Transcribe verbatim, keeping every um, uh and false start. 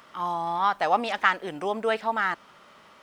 อ๋อแต่ว่ามีอาการอื่นร่วมด้วยเข้ามา